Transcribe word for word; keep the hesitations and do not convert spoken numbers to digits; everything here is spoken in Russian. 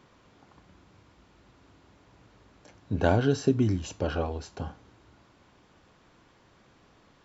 даже соберись пожалуйста